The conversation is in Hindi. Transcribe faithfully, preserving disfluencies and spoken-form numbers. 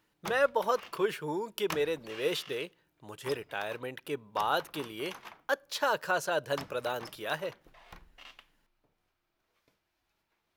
मैं बहुत खुश हूँ कि मेरे निवेश ने मुझे रिटायरमेंट के बाद के लिए अच्छा खासा धन प्रदान किया है।